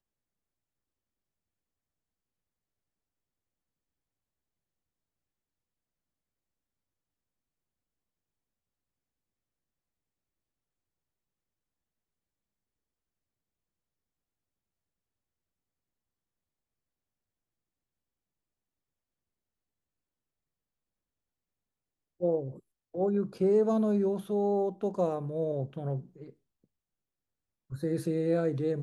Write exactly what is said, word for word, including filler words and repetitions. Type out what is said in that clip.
そう、こういう競馬の予想とかも、そのえ生成 エーアイ で